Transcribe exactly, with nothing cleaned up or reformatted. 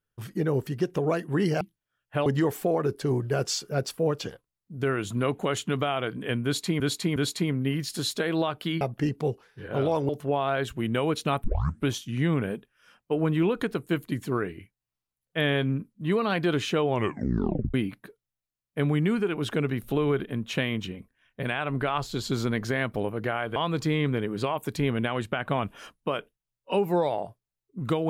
you know, if you get the right rehab, Hell, with your fortitude, that's that's fortunate. There is no question about it. And this team, this team, this team needs to stay lucky. People yeah. along with wise. We know it's not the best unit, but when you look at the fifty-three, and you and I did a show on it a week, and we knew that it was going to be fluid and changing. And Adam Gostis is an example of a guy that on the team, then he was off the team, and now he's back on. But overall, going